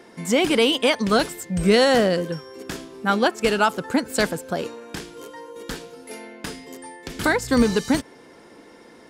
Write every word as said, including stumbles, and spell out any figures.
Diggity, it looks good! Now let's get it off the print surface plate. First, remove the print